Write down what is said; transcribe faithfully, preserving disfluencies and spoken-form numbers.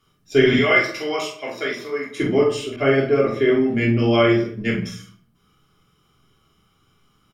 Theuluoedd Tywys Porthaethwy Tiwbwts Rhaeadr Rhyw Minoaidd Nymff.